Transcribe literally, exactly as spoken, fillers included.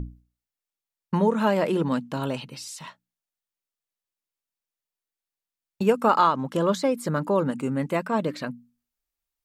Murhaaja ilmoittaa lehdessä. Joka aamu kello seitsemän kolmekymmentä ja kahdeksan